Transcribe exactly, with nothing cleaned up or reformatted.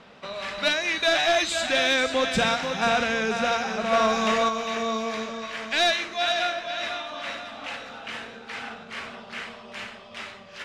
بین عشق مطهر زهرا